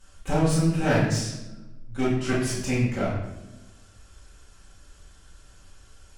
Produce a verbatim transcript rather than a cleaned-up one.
Thousand thanks. Good trip, Satinka.